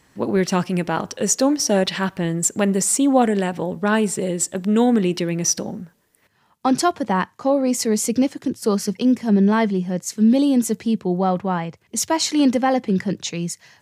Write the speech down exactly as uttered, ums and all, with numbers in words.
what we were talking about. A storm surge happens when the seawater level rises abnormally during a storm. On top of that, coral reefs are a significant source of income and livelihoods for millions of people worldwide, especially in developing countries,